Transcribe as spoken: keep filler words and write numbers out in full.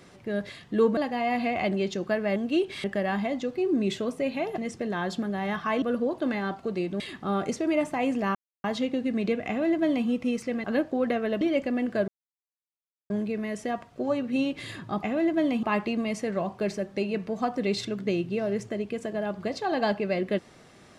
Lobe लगाया है and ये चोकर वेंगी करा है जो कि मीशो से है। मैंने इस पे लार्ज मंगाया, हाई लेवल हो तो मैं आपको दे दूँ। इस पे मेरा साइज लार्ज है क्योंकि मीडियम अवेलेबल नहीं थी, इसलिए मैं अगर कोड अवेलेबल रिकमेंड करूँगी मैं इसे आप कोई भी अवेलेबल नहीं पार्टी में इसे रॉक कर सकते। ये बहुत रिच लुक देगी और इस तरीके से अगर आप गचा लगा के वेयर कर